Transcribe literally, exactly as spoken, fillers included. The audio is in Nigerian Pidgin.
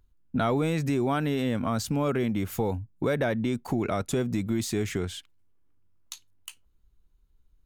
Na Wednesday one a m and small rain dey fall, weather dey cool at twelve degrees Celsius.